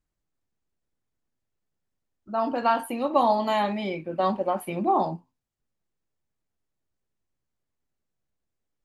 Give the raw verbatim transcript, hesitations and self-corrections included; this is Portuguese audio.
Dá um pedacinho bom, né, amigo? Dá um pedacinho bom.